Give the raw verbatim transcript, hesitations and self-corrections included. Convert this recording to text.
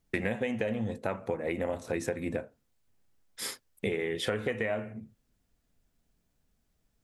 Si no es veinte años, está por ahí nomás, ahí cerquita. Eh, yo el G T A,